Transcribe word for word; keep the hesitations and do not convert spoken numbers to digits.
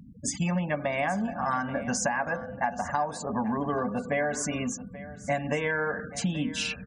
was healing a man on the Sabbath at the house of a ruler of the Pharisees, and there teach